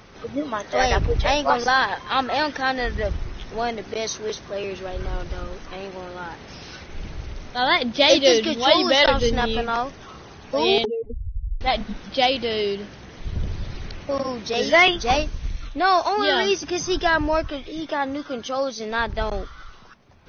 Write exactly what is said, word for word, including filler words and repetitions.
You my dad. Wait, I ain't gonna lie. I'm, I'm kind of the one of the best Switch players right now, though. I ain't gonna lie. Now that J dude is way better than you. Off. Who? That J dude. Who? J? J? J? No, only yeah. reason because he got more. He got new controllers and I don't.